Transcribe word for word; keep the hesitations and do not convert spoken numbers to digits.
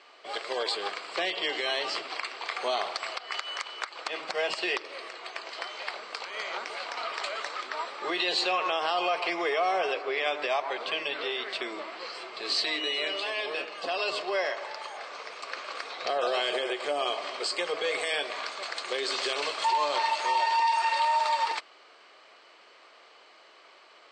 The course here. Thank you, guys. Wow. Impressive. We just don't know how lucky we are that we have the opportunity to to see the engine. Tell us where. All right, here they come. Let's give a big hand, ladies and gentlemen. One, one.